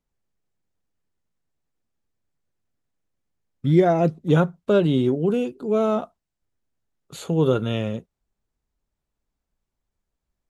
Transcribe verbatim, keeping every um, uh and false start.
いや、やっぱり、俺は、そうだね。